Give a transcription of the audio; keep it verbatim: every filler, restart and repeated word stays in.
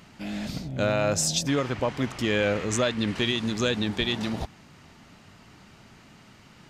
э, с четвертой попытки задним, передним, задним, передним